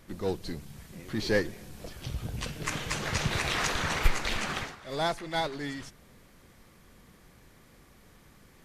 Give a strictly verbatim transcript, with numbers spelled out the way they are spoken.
to go to. Appreciate it. And last but not least,